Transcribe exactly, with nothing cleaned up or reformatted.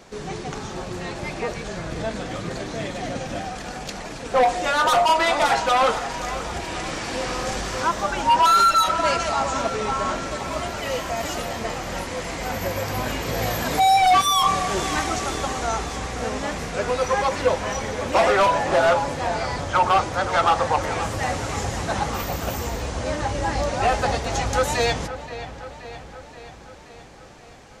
Doktorám akkor végástól! Akkor Megmondok a papírok? Papírok, figyelem! Sokan, nem kell már a papírok. Gyertek egy kicsit közép!